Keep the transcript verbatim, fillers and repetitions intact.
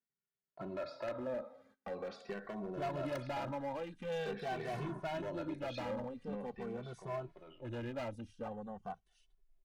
En l'estable el bestiar کاملا نمادی از برنامه‌هایی که در دهه فجر دارید و برنامه‌هایی که تا پایان سال اداره ورزش جوانان خواهد داشت.